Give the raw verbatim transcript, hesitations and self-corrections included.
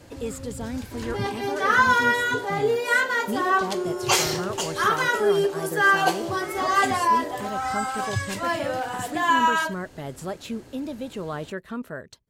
is designed for your ever-evolving sleep needs. Need a bed that's firmer or softer on either side? Helps you sleep at a comfortable temperature? Sleep Number smart beds let you individualize your comfort.